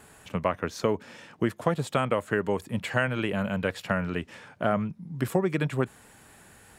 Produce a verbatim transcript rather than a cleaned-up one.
backers. So we've quite a standoff here, both internally and, and externally. Um, before we get into it,